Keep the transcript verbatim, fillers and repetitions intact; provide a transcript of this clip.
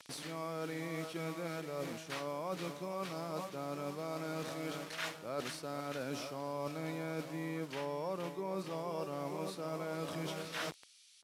بسیاری که دلم شاد کند در بر خویش در سر شانه دیوار گذارم و سر خویش